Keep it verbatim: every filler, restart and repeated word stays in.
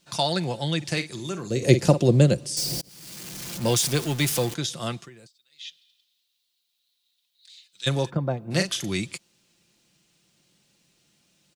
calling will only take literally a couple of minutes. Most of it will be focused on predestination. Then we'll come back next week